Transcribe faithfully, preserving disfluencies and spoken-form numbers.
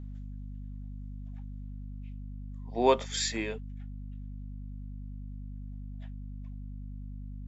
Вот все.